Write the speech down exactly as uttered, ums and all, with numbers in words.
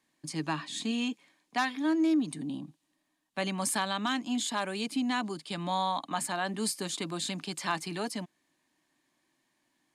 وحشی دقیقاً نمیدونیم. ولی مسلماً این شرایطی نبود که ما مثلا دوست داشته باشیم که تعطیلات